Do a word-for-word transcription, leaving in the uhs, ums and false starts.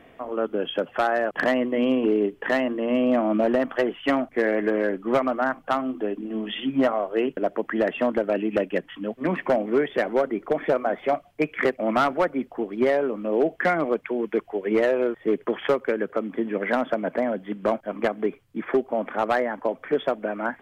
Là, de se faire traîner et traîner. On a l'impression que le gouvernement tente de nous ignorer, la population de la vallée de la Gatineau. Nous, ce qu'on veut, c'est avoir des confirmations écrites. On envoie des courriels, on n'a aucun retour de courriel. C'est pour ça que le comité d'urgence ce matin a dit, bon, regardez, il faut qu'on travaille encore plus ardemment.